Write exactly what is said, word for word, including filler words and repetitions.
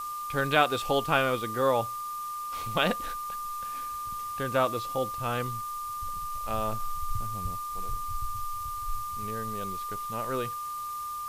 Turns out this whole time I was a girl. What? Turns out this whole time, uh, I don't know, whatever. Nearing the end of the script. Not really